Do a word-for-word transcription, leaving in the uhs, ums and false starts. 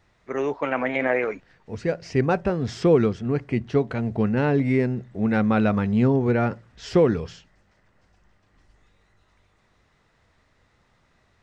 produjo en la mañana de hoy. O sea, se matan solos, no es que chocan con alguien, una mala maniobra, solos.